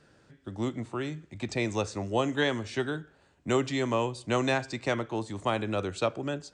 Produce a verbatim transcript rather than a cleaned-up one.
They're gluten-free. It contains less than one gram of sugar, no G M Os, no nasty chemicals you'll find in other supplements.